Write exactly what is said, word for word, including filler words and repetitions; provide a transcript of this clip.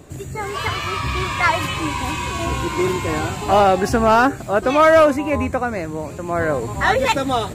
Oh, gusto mo? Oh, tomorrow. Sige, dito kami. Tomorrow. Ah, gusto mo?